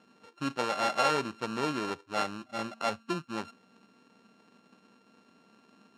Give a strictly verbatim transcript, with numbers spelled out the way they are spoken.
people are already familiar with them and are thinking of